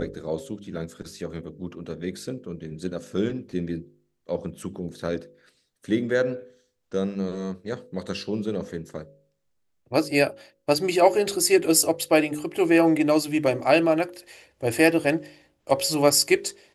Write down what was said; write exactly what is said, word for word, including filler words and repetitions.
Projekte raussucht, die langfristig auf jeden Fall gut unterwegs sind und den Sinn erfüllen, den wir auch in Zukunft halt pflegen werden, dann äh, ja, macht das schon Sinn auf jeden Fall. Was, ja, was mich auch interessiert, ist, ob es bei den Kryptowährungen genauso wie beim Almanakt, bei Pferderennen, ob es sowas gibt,